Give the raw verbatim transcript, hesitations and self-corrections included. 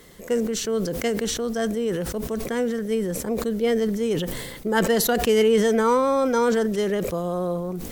Quelque chose, quelque chose à dire. Il faut pourtant que je le dise. Ça me coûte bien de le dire. Je m'aperçois qu'il disent non, non, je le dirai pas.